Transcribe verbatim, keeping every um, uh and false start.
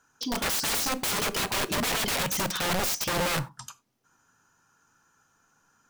Ressourcenqualität war immer wieder ein zentrales Thema.